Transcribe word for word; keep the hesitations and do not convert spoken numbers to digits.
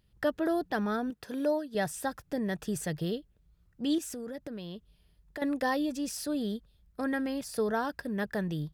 कपिड़ो तमामु थुल्हो या सख़्तु न थी सघे, ॿी सूरत में कनगाई जी सुई उन में सोराख़ न कंदी।